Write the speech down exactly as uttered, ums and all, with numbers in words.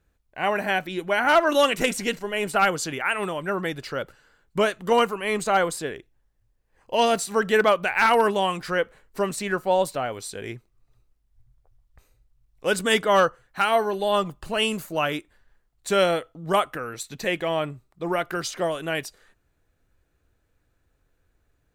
Hour and a half, however long it takes to get from Ames to Iowa City. I don't know. I've never made the trip. But going from Ames to Iowa City. Oh, let's forget about the hour-long trip from Cedar Falls to Iowa City. Let's make our however-long plane flight to Rutgers to take on the Rutgers Scarlet Knights.